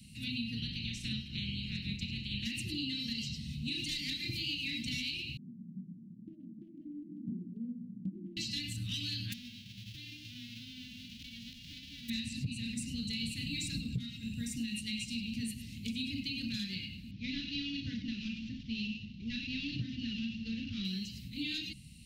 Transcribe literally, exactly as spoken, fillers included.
When you can look at yourself and you have your dignity, and that's when you know that you've done everything in your day. That's all a masterpiece every single day. Setting yourself apart from the person that's next to you, because if you can think about it, you're not the only person that wants to succeed. You're not the only person that wants to go to college, and you're not the